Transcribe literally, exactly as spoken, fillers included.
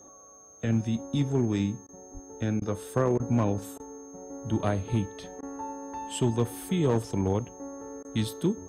and the evil way and the proud mouth do I hate. So the fear of the Lord is to